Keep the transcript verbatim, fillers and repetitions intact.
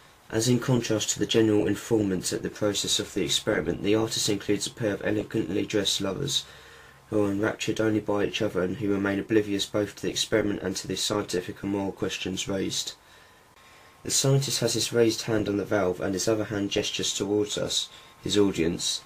As in contrast to the general informants at the process of the experiment, the artist includes a pair of elegantly dressed lovers, who are enraptured only by each other and who remain oblivious both to the experiment and to the scientific and moral questions raised. The scientist has his raised hand on the valve and his other hand gestures towards us, his audience,